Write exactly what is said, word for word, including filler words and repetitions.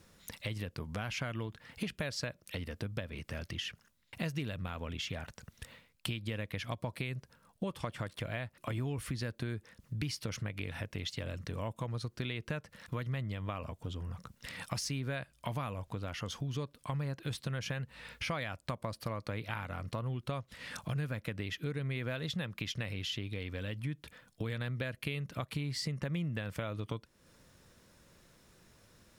Egyre több vásárlót, és persze egyre több bevételt is. Ez dilemmával is járt. Kétgyerekes apaként ott hagyhatja-e a jól fizető, biztos megélhetést jelentő alkalmazotti létet, vagy menjen vállalkozónak. A szíve a vállalkozáshoz húzott, amelyet ösztönösen saját tapasztalatai árán tanulta, a növekedés örömével és nem kis nehézségeivel együtt, olyan emberként, aki szinte minden feladatot